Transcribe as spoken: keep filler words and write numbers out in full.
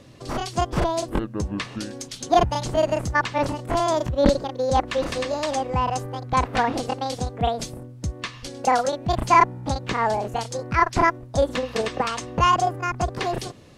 and other things. Give thanks to the small percentage, beauty can be appreciated. Let us thank God for His amazing grace. Though we mix up paint colors and the outcome is usually black, that is not the case